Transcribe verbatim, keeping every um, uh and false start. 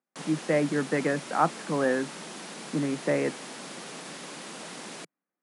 you say your biggest obstacle is, you know, you say it's